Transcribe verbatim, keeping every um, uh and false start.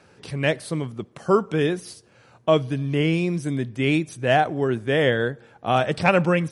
connect some of the purpose of the names and the dates that were there. Uh, it kind of brings